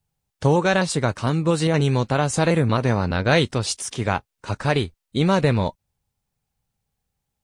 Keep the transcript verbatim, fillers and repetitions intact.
唐辛子がカンボジアにもたらされるまでは長い年月がかかり、今でも